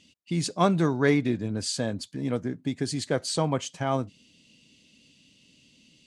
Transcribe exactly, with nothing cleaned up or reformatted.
he's underrated in a sense, you know, the, because he's got so much talent.